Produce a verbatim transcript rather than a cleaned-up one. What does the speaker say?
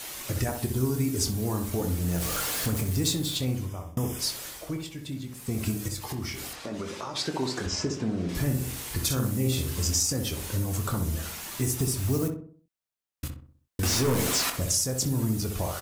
Adaptability is more important than ever. When conditions change without notice, quick strategic thinking is crucial. And with obstacles consistently impending, determination is essential in overcoming them. It's this willing resilience that sets Marines apart.